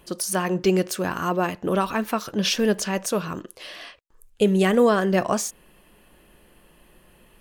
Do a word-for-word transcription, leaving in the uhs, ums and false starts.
sozusagen Dinge zu erarbeiten oder auch einfach eine schöne Zeit zu haben. Im Januar an der Ostsee